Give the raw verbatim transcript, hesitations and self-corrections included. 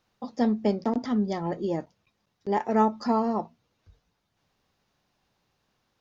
เพราะจำเป็นต้องทำอย่างละเอียดและรอบคอบ